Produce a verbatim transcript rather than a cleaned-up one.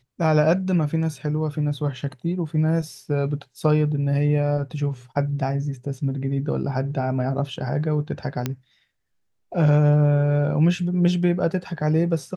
على قد ما في ناس حلوة في ناس وحشة كتير، وفي ناس بتتصيد إن هي تشوف حد عايز يستثمر جديد ولا حد ما يعرفش حاجة وتضحك عليه. أه ومش مش بيبقى تضحك عليه بس،